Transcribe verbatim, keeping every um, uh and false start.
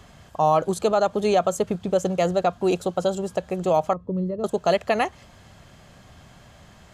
और उसके बाद आपको जो यहाँ पर से फिफ्टी परसेंट कैशबैक आपको एक सौ पचास रुपीज़ तक के जो ऑफर आपको मिल जाएगा उसको कलेक्ट करना है।